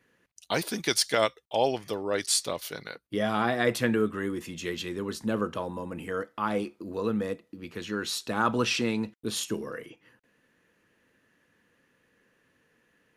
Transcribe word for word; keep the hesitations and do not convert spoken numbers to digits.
I think it's got all of the right stuff in it. Yeah, I, I tend to agree with you, J J. There was never a dull moment here. I will admit, because you're establishing the story.